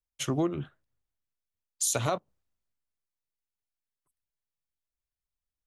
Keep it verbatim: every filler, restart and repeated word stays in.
رجول. السحاب.